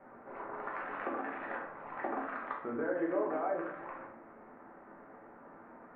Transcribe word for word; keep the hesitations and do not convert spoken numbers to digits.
So there you go, guys.